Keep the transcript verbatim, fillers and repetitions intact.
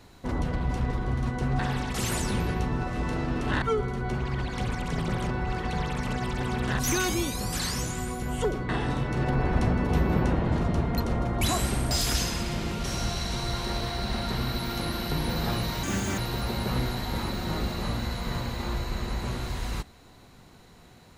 Goodie! So.